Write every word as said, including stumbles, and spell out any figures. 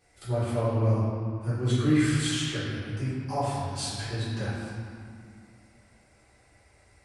for my father well, and was grief-stricken at the awfulness of his death.